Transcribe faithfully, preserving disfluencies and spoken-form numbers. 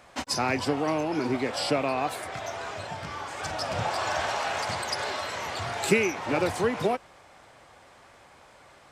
Ty Jerome, and he gets shut off. Key, another three-point.